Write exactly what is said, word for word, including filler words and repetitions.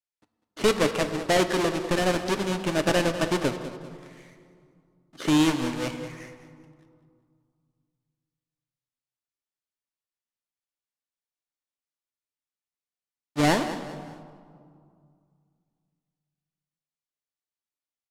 Sí, pues que apuntáis con la pistola a la aventura y tienen que matar a los patitos. Sí, muy bien. ¿Ya?